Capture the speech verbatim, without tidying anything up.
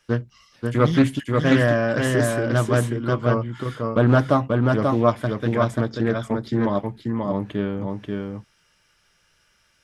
Ouais. Tu vas Oui, plus, tu vas après, plus, euh, après c'est euh, c'est- la c'est- voix c'est du la coq, voix euh, du coq, euh, bah, le matin, bah, le tu vas matin, pouvoir tu faire vas ta pouvoir grasse faire ta matinée grasse matinée tranquillement. tranquillement. Donc, euh, Donc, euh, donc, euh,